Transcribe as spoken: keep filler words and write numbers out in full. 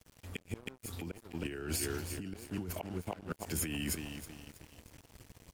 In his later years, he lived with Alzheimer's disease.